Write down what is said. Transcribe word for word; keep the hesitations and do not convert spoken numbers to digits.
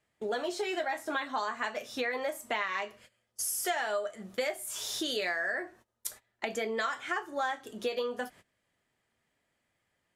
let me show you the rest of my haul. I have it here in this bag. So this here, I did not have luck getting the